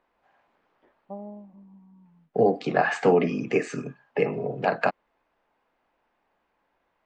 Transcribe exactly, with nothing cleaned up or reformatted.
大きなストーリーです。でも、なんか、